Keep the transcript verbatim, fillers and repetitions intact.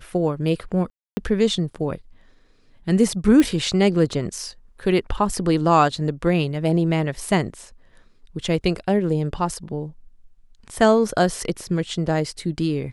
four make more provision for it. And this brutish negligence, could it possibly lodge in the brain of any man of sense, which I think utterly impossible, sells us its merchandise too dear.